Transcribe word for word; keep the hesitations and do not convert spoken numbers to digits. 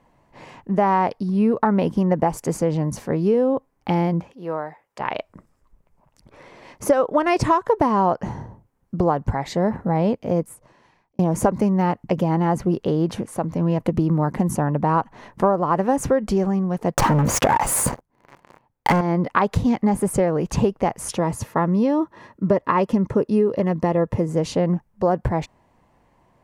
that you are making the best decisions for you and your diet. So when I talk about blood pressure, right, it's, you know, something that, again, as we age, it's something we have to be more concerned about. For a lot of us, we're dealing with a ton of stress. And I can't necessarily take that stress from you, but I can put you in a better position. Blood pressure